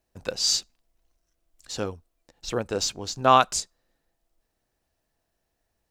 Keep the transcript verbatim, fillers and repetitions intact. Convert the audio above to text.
Cerinthus. So Cerinthus was not